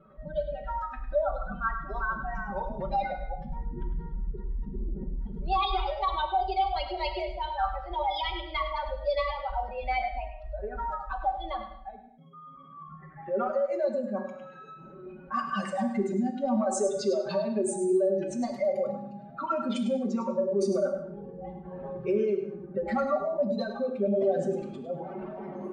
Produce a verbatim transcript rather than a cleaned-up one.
Udah kita tuh kemajuan apa ya? Oh, udah ya. Ni Allah ya ma ko gidan wanke wanke samu a Katsina wallahi ina samu sai na raba aure na da kai. A Katsina. Hello, ina jin ka. A'a sai ka ji na ga ma sai cewa kayan da sun yi landin suna airport. Kawai ka shigo mu je mu dauko su mana. Eh, da ka ga kuma gida kawai kai mai ya sai ka ji.